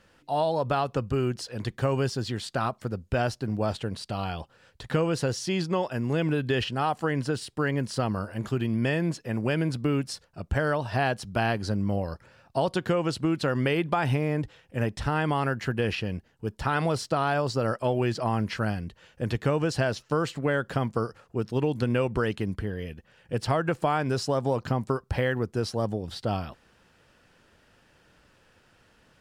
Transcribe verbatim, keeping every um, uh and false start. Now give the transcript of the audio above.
All about the boots, and Tecovas is your stop for the best in Western style. Tecovas has seasonal and limited edition offerings this spring and summer, including men's and women's boots, apparel, hats, bags, and more. All Tecovas boots are made by hand in a time-honored tradition with timeless styles that are always on trend. And Tecovas has first wear comfort with little to no break-in period. It's hard to find this level of comfort paired with this level of style.